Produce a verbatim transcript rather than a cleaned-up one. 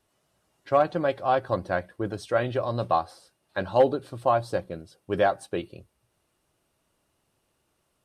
Try to make eye contact with a stranger on the bus and hold it for five seconds without speaking.